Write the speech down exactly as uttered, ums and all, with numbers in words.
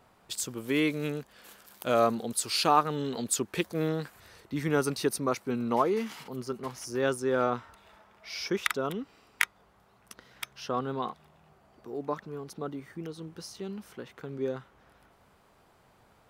sich zu bewegen, ähm, um zu scharren, um zu picken. Die Hühner sind hier zum Beispiel neu und sind noch sehr, sehr schüchtern. Schauen wir mal, beobachten wir uns mal die Hühner so ein bisschen. Vielleicht können wir